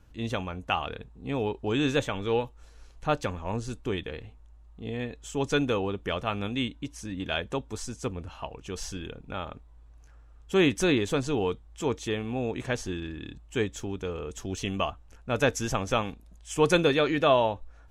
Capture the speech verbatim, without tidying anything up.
影响蛮大的。因为我我一直在想说，他讲的好像是对的、欸，因为说真的，我的表达能力一直以来都不是这么的好，就是了。那所以这也算是我做节目一开始最初的初心吧。那在职场上，说真的，要遇到